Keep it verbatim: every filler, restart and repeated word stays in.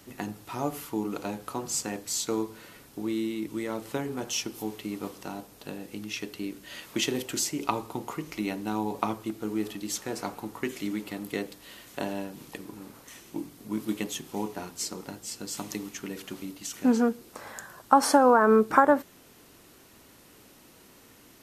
and powerful uh, concept, so we we are very much supportive of that uh, initiative. We shall have to see how concretely, and now our people we have to discuss how concretely we can get um, we, we can support that. So that's uh, something which will have to be discussed. Mm-hmm. Also, um, part of